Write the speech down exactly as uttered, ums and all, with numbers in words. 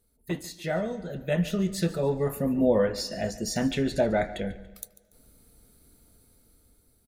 Fitzgerald eventually took over from Morris as the center's director.